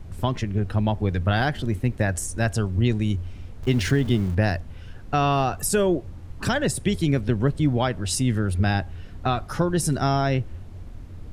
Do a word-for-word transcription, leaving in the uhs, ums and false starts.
function could come up with it, but I actually think that's that's a really intriguing bet. Uh, so kind of speaking of the rookie wide receivers, Matt, uh, Curtis and I